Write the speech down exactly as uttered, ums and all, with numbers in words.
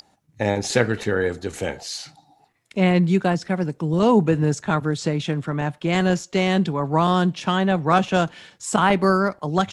and Secretary of Defense. And you guys cover the globe in this conversation, from Afghanistan to Iran, China, Russia, cyber, election.